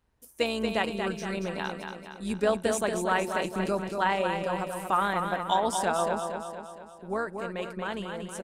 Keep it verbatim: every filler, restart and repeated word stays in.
thing that you were dreaming of. You built this like life that you can go play and go have fun, but also work and make money and